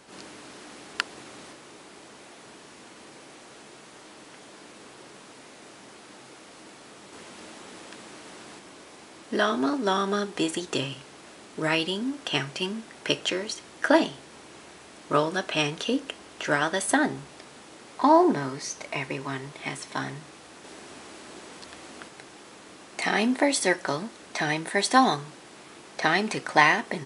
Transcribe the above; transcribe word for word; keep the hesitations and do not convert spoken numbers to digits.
Llama Llama Busy Day. Writing, counting, pictures, clay. Roll a pancake, draw the sun. Almost everyone has fun. Time for circle, time for song. Time to clap and